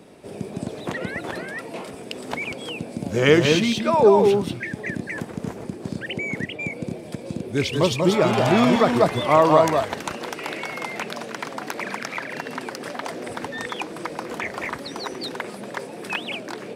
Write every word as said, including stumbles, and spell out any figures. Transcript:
There, there she, she goes. goes. This, this must, must be a new record. record. All right. All right.